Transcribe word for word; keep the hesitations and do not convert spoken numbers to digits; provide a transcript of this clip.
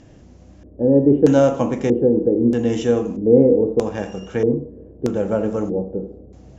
An additional complication is that Indonesia may also have a claim to the relevant waters.